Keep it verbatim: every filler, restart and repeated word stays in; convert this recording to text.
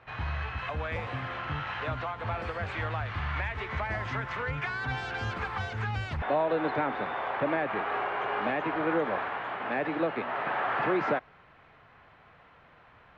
away. They'll talk about it the rest of your life. Magic fires for three. Got it! Ball into Thompson. To Magic. Magic with the dribble. Magic looking. Three seconds.